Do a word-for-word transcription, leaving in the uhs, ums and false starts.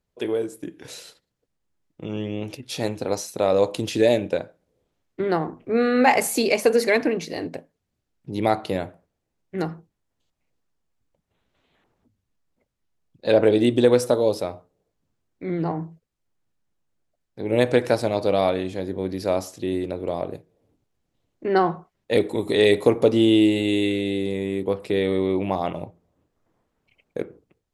Tutti questi. Mm, che c'entra la strada? Qualche incidente? No. Mm, beh, sì, è stato sicuramente un incidente. Di macchina? No. Era prevedibile questa cosa? No. Non è per cause naturali, cioè tipo disastri naturali. No. È, co- è colpa di qualche umano. Eh,